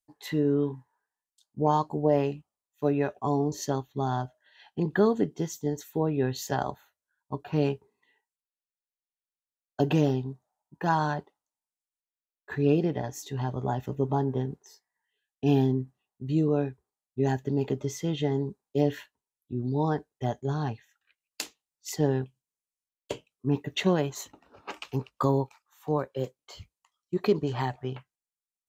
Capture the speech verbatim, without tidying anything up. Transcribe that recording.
to walk away for your own self-love and go the distance for yourself, okay? Again, God created us to have a life of abundance. And viewer, you have to make a decision if you want that life. So make a choice and go for it. You can be happy.